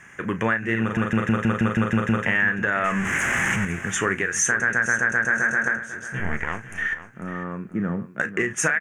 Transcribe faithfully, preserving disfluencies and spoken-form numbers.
it would blend in with, with, with, with, with, with, with, with and um, you can sort of get a sense. There we go. Um, you know, it's